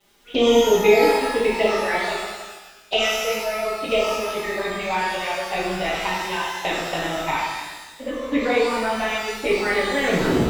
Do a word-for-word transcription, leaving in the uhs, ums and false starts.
appealing to a very specific demographic, and they were able to get some really good revenue out of an advertising that had not been done in the past. So this is a great one run by a newspaper in Atlanta.